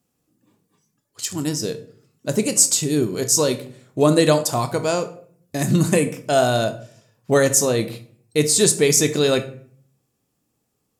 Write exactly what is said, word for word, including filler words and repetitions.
Which one is it? I think it's two. It's like one they don't talk about, and like uh, where it's like it's just basically like